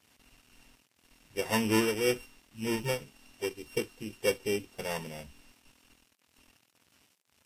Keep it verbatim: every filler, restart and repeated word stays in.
The Hungryalist movement was a sixties decade phenomenon.